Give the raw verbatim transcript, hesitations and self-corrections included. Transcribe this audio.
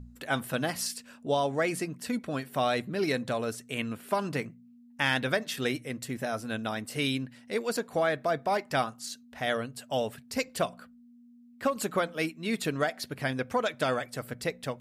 and finessed while raising two point five million dollars in funding. And eventually, in two thousand nineteen, it was acquired by ByteDance, parent of TikTok. Consequently, Newton Rex became the product director for TikTok